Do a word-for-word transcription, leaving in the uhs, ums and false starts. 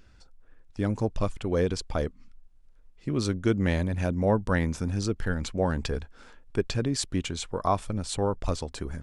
The uncle puffed away at his pipe. He was a good man and had more brains than his appearance warranted, but Teddy's speeches were often a sore puzzle to him.